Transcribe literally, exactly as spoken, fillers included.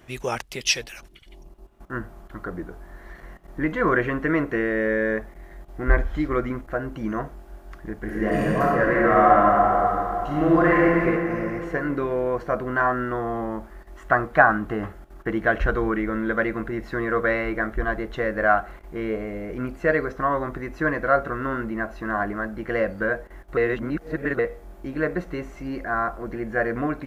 i quarti, eccetera. Mm, ho capito. Leggevo recentemente un articolo di Infantino, del presidente, che aveva timore che, essendo stato un anno stancante per i calciatori con le varie competizioni europee, campionati eccetera, e iniziare questa nuova competizione, tra l'altro non di nazionali ma di club, potrebbe i club stessi a utilizzare molti